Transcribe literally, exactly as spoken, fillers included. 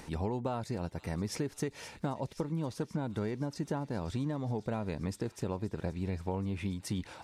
holubáři, ale také myslivci. No a od prvního srpna do třicátého prvního října mohou právě myslivci lovit v revírech volně žijící